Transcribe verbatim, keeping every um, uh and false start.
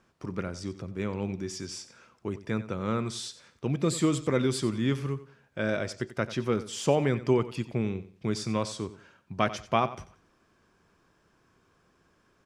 para o Brasil também ao longo desses oitenta anos. Estou muito ansioso para ler o seu livro. É, a expectativa só aumentou aqui com, com esse nosso bate-papo.